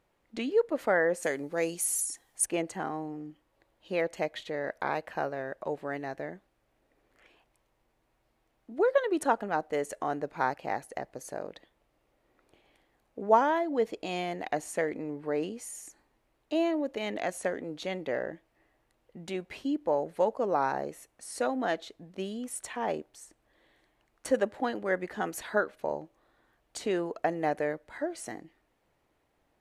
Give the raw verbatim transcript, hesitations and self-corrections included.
Do you prefer a certain race, skin tone, hair texture, eye color over another? We're going to be talking about this on the podcast episode. Why within a certain race and within a certain gender do people vocalize so much these types to the point where it becomes hurtful to another person?